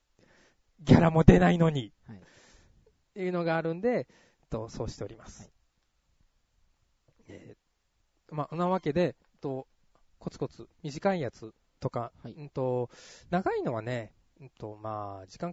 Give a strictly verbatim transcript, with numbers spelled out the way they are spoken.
ギャラも出ないのに、はい、いうのがあるんで、とそうしております。はい、えー、まあなわけでとコツコツ短いやつとか、はい、うんと長いのはね、うんとまあ時間